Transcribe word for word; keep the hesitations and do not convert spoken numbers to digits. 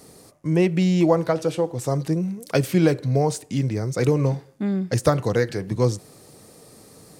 maybe one culture shock or something. I feel like most Indians, I don't know, mm. I stand corrected because